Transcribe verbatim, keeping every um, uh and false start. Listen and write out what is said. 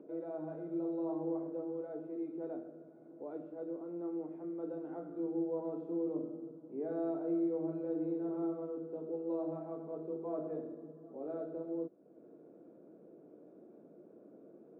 لا إله إلا الله وحده لا شريك له وأشهد أن محمدًا عبده ورسوله يا أيها الذين آمنوا اتقوا الله حق تقاته ولا تموتن